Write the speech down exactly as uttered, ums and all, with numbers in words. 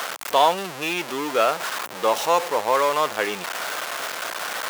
তং হি দুৰ্গা দশ প্ৰহৰণধাৰিণী।